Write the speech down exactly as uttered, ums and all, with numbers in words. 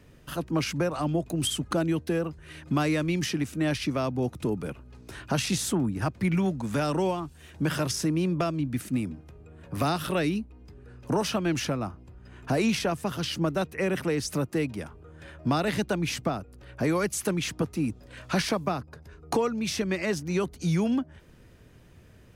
תחת משבר עמוק ומסוכן יותר מהימים שלפני השבעה באוקטובר. השיסוי, הפילוג והרוע מחרסמים בה מבפנים. והאחראי? ראש הממשלה, האיש שהפך השמדת ערך לאסטרטגיה. מערכת המשפט, היועצת המשפטית, השב"כ, כל מי שמעז להיות איום